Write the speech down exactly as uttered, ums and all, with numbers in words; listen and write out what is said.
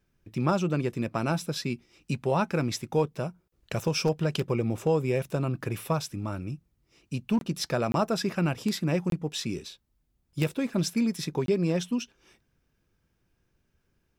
ετοιμάζονταν για την Επανάσταση υπό άκρα μυστικότητα, καθώς όπλα και πολεμοφόδια έφταναν κρυφά στη Μάνη, οι Τούρκοι της Καλαμάτας είχαν αρχίσει να έχουν υποψίες. Γι' αυτό είχαν στείλει τις οικογένειές τους